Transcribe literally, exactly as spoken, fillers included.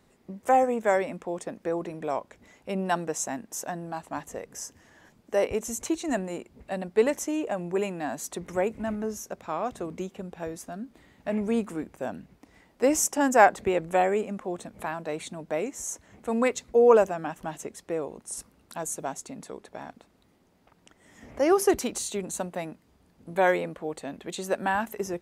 very, very important building block in number sense and mathematics. It is teaching them the, an ability and willingness to break numbers apart or decompose them and regroup them. This turns out to be a very important foundational base from which all other mathematics builds, as Sebastian talked about. They also teach students something very important, which is that math is a